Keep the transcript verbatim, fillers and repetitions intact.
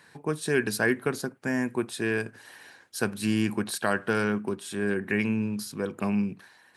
कुछ डिसाइड कर सकते हैं, कुछ सब्जी, कुछ स्टार्टर, कुछ ड्रिंक्स वेलकम।